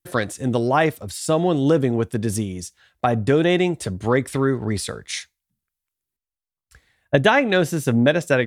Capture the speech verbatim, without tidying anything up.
difference in the life of someone living with the disease by donating to breakthrough research. A diagnosis of metastatic